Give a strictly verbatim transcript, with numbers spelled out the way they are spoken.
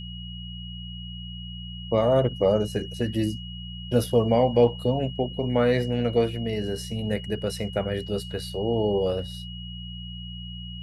Claro, claro. Você, você diz transformar o balcão um pouco mais num negócio de mesa, assim, né? Que dê pra sentar mais de duas pessoas.